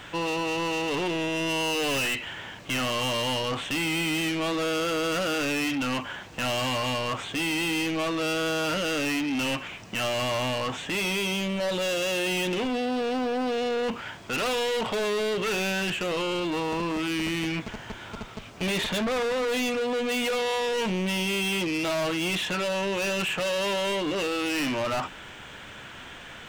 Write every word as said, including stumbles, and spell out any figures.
Yasim aleyno, Yasim aleyno, Yasim aleyno, Rachove Shalom. Mishamayim u'miyamin, Yisrael Shalom.